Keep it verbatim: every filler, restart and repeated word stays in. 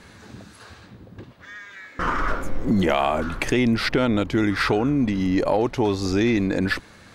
Ja, die Krähen stören natürlich schon. Die Autos sehen entsprechend